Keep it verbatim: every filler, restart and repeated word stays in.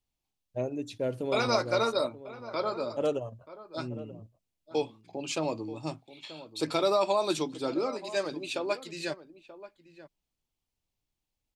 Ben de çıkartamadım Karadağ, abi. Karadağ. Karadağ. Karadağ. Hmm. Oh, konuşamadım da. Ha. İşte Karadağ falan da çok güzel diyorlar da gidemedim. İnşallah gideceğim.